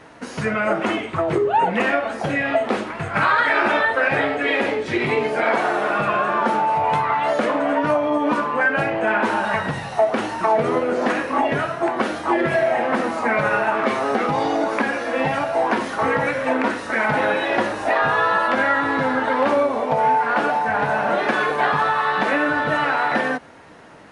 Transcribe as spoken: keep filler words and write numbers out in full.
Never sin. I got a friend in Jesus. So I know that when I die, He's gonna set me up with the Spirit in the sky. He's gonna set me up with the Spirit in the sky. That's where I'm gonna go when I die.